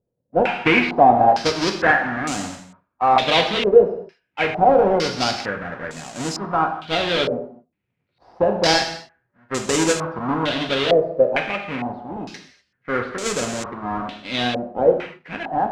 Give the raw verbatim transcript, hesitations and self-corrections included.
That's based on that, but with that in mind. Uh, but I'll tell you this, I, Tyler does not care about it right now. And this is not, Tyler said that verbatim to me or anybody else, but I talked to him last week for a story that I'm working on, and I kind of asked